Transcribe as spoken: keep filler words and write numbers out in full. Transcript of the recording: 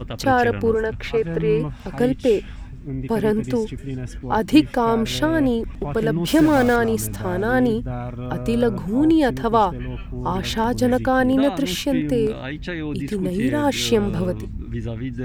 चारपूर्णक्षेत्रे अकल्पे परन्तु अधिकांशानि उपलभ्यमानानि स्थानानि अतिलघूनि अथवा आशाजनकानि न दृश्यन्ते इति नैराश्यं भवति।